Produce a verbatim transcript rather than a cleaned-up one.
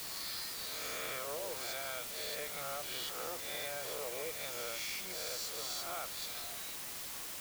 taking her up his crook ass in the sheets and slaps.